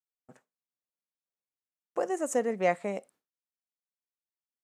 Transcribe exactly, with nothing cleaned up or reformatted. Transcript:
Puedes hacer el viaje